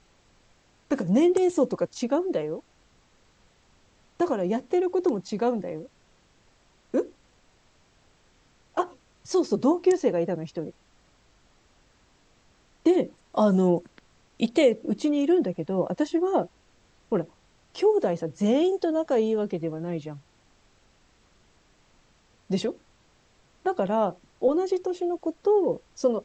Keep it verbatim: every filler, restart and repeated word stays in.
だから年齢層とか違うんだよ。だからやってることも違うんだよ。えあ、そうそう、同級生がいたの、一人。で、あの、いて、うちにいるんだけど、私は、ほら、兄弟さ、全員と仲いいわけではないじゃん。でしょ？だから、同じ年の子と、その、